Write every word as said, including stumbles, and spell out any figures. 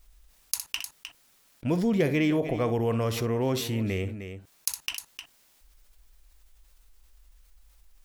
Muthuri agĩrĩirwo kũgagũrwo na ũcũrũ rũcinĩ.